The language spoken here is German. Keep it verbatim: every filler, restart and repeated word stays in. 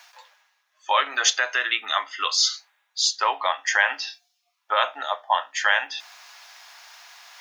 Folgende Städte liegen am Fluss: Stoke-on-Trent, Burton-upon-Trent,